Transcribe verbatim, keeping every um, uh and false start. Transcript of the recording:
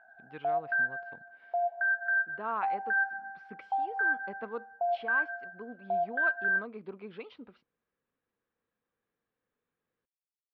Держалась молодцом. Да, этот с сексизм, это вот часть был её и многих других женщин по вс